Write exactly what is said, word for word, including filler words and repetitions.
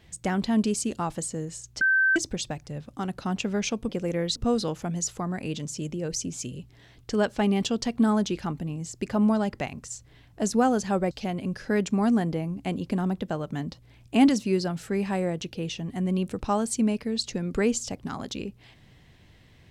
downtown D C offices to his perspective on a controversial regulator's proposal from his former agency, the O C C, to let financial technology companies become more like banks, as well as how reg can encourage more lending and economic development, and his views on free higher education and the need for policymakers to embrace technology.